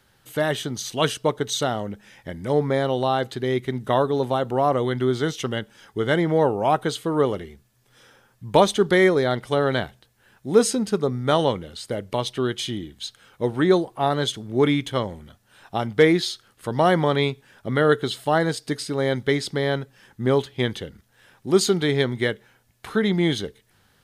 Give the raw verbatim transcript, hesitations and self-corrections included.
Fashioned slush bucket sound, and no man alive today can gargle a vibrato into his instrument with any more raucous virility. Buster Bailey on clarinet. Listen to the mellowness that Buster achieves, a real honest woody tone. On bass, for my money, America's finest Dixieland bassman, Milt Hinton. Listen to him get pretty music